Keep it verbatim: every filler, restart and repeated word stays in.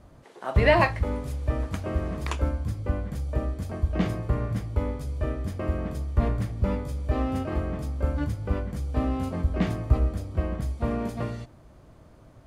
I'll be back.